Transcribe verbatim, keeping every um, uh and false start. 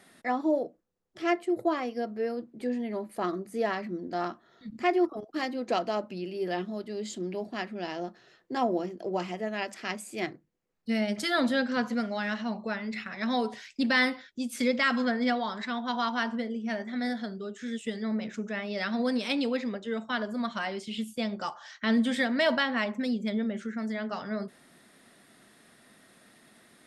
然后他去画一个比如就是那种房子呀什么的，嗯。他就很快就找到比例了，然后就什么都画出来了。那我我还在那儿擦线。对，这种就是靠基本功，然后还有观察，然后一般一其实大部分那些网上画画画特别厉害的，他们很多就是学那种美术专业，然后问你，哎，你为什么就是画的这么好啊？尤其是线稿，反正就是没有办法，他们以前就美术生经常搞那种